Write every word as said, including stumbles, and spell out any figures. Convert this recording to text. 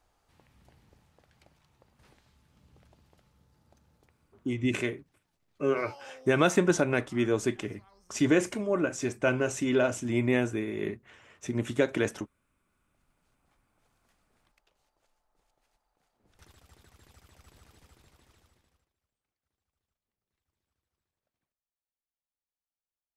Y dije, "Ugh". Y además siempre salen aquí videos de que si ves como las, si están así las líneas de, significa que la estructura